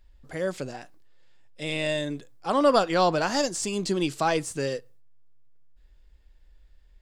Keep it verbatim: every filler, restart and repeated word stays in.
prepare for that. And I don't know about y'all, but I haven't seen too many fights that